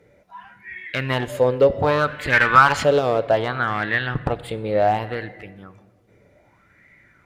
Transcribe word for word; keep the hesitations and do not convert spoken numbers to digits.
En el fondo puede observarse la batalla naval en las proximidades del peñón.